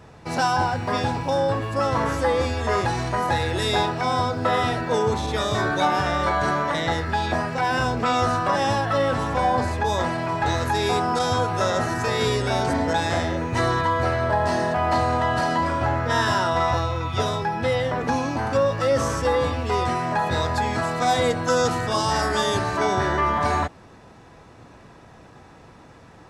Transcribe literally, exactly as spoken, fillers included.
Tide came home from sailing, sailing on that ocean wide, and he found his fair and false one was another sailor's bride. Now, young men who go a-sailing for to fight the foreign foe,